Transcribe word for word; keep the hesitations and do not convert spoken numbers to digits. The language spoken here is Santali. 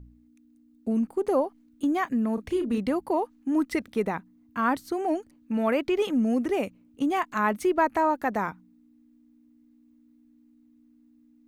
ᱩᱱᱠᱩ ᱫᱚ ᱤᱧᱟᱹᱜ ᱱᱚᱛᱷᱤ ᱵᱤᱰᱟᱹᱣ ᱠᱚ ᱢᱩᱪᱟᱹᱫ ᱠᱮᱫᱟ ᱟᱨ ᱥᱩᱢᱩᱝ ᱢᱚᱬᱮ ᱴᱤᱲᱤᱡ ᱢᱩᱫᱽᱨᱮ ᱤᱧᱟᱹᱜ ᱟᱹᱨᱡᱤ ᱵᱟᱛᱟᱣ ᱟᱠᱟᱫᱟ ᱾